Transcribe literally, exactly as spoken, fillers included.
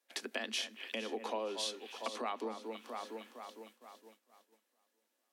to the bench, and it will cause a problem.